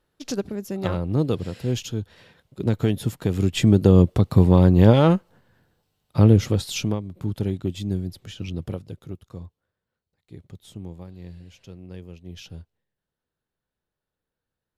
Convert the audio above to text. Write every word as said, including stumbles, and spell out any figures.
rzeczy do powiedzenia. A, no dobra, to jeszcze na końcówkę wrócimy do pakowania, ale już was trzymamy półtorej godziny, więc myślę, że naprawdę krótko takie podsumowanie, jeszcze najważniejsze